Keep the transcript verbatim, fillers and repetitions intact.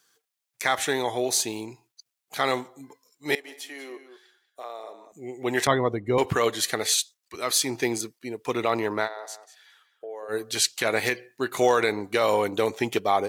capturing a whole scene, kind of maybe to um, when you're talking about the GoPro, just kind of I've seen things, you know, put it on your mask or just kind of hit record and go and don't think about it.